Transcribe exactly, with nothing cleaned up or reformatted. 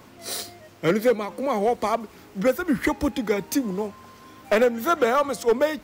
And if you are Makuma Hopab, better be sure Portugal team, no. And then if you are so make